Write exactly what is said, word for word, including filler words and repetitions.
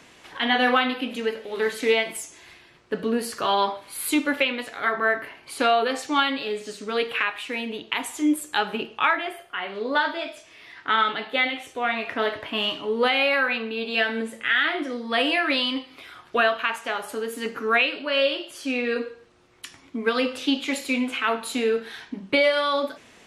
Another one you can do with older students, the Blue Skull, super famous artwork. So this one is just really capturing the essence of the artist. I love it. Um, again, exploring acrylic paint, layering mediums, and layering oil pastels. So this is a great way to really teach your students how to build